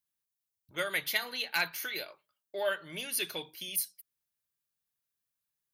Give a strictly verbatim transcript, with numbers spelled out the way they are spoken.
Vermicelli a trio, or musical piece